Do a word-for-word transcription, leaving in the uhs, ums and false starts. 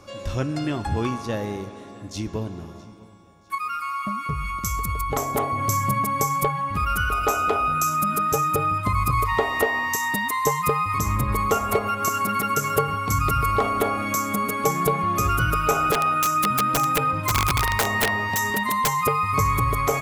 धन्य हो जाए जीवन।